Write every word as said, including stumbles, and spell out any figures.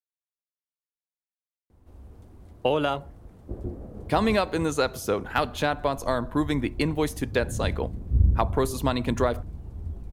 Hola. Coming up in this episode, how chatbots are improving the invoice to debt cycle, how process mining can drive